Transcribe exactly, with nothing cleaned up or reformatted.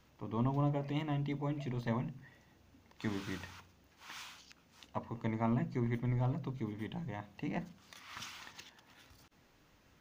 तो दोनों गुना करते हैं ninety point zero seven cubic feet. आपको क्या निकालना है, क्यूबिक फीट में निकालना है, तो क्यूबिक फीट आ गया। ठीक है,